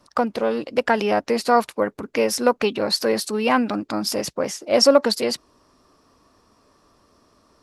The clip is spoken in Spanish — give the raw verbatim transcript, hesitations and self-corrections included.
control de calidad de software, porque es lo que yo estoy estudiando. Entonces, pues eso es lo que estoy